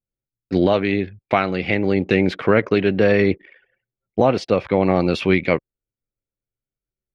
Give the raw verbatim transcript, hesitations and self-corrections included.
Lovie finally handling things correctly today. A lot of stuff going on this week. I